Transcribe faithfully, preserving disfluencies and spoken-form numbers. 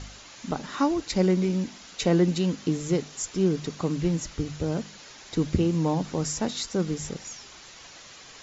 But how challenging, challenging is it still to convince people to pay more for such services?